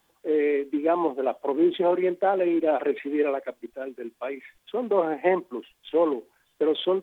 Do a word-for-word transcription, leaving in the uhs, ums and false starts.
eh, digamos, de las provincias orientales ir a residir a la capital del país. Son dos ejemplos solo, pero son